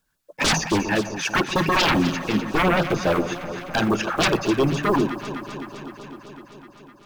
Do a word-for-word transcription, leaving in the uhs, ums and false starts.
Pesky has scripted lines in four episodes and was credited in two.